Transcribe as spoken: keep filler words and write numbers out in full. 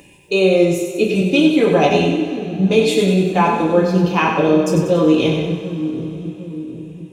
is if you think you're ready, make sure you've got the working capital to build the in